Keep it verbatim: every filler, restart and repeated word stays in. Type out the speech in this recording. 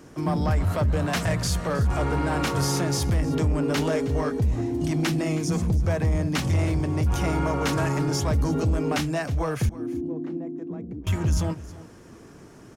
In my life, I've been an expert. Other ninety percent spent doing the legwork. Give me names of who better in the game, and they came up with nothing. It's like Googling my net worth. Well connected like computers on